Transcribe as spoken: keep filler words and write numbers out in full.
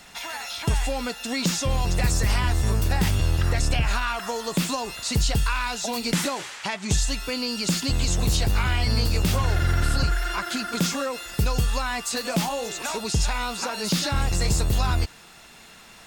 Performing three songs, that's a half a pack. That's that high roller flow. Sit your eyes on your dough. Have you sleeping in your sneakers with your iron in your robe? Fleet, I keep it real, no line to the hoes. It was times I done shine, they supply me.